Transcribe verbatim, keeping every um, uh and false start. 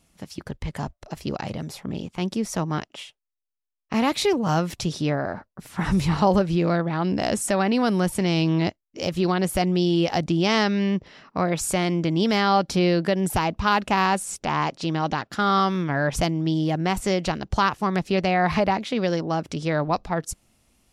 if you could pick up a few items for me. Thank you so much. I'd actually love to hear from all of you around this. So anyone listening, if you want to send me a D M or send an email to goodinsidepodcast at gmail dot com or send me a message on the platform if you're there, I'd actually really love to hear what parts